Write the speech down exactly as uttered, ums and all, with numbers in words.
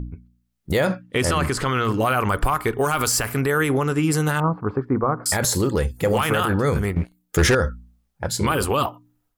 Yeah. It's and not like it's coming a lot out of my pocket. Or have a secondary one of these in the house for sixty bucks. Absolutely. Get one Why for not? every room. I mean, for sure. Absolutely. Might as well.